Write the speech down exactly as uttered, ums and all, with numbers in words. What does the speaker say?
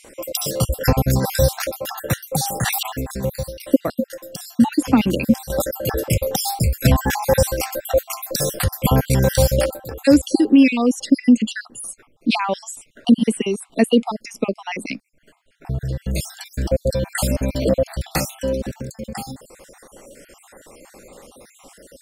Finding. Those cute meows turn into jumps, yowls, and hisses as they practice vocalizing.